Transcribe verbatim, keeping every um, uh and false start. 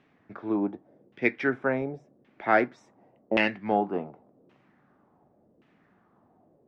include picture frames, pipes, and molding.